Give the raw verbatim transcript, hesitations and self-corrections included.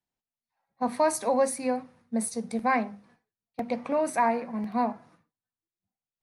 Her first overseer, Mister Devine, kept a close eye on her.